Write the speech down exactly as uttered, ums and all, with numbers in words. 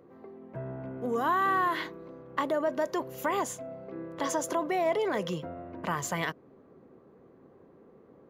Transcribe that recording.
Wah, ada obat batuk fresh. Rasa stroberi lagi. Rasa yang